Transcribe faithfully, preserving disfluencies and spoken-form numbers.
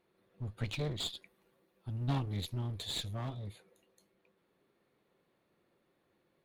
were produced, and none is known to survive.